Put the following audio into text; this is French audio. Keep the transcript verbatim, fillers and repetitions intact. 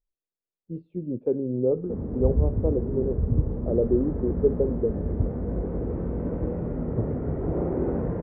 Issu d'une famille noble, il embrassa la vie monastique à l'abbaye de Felbandsen.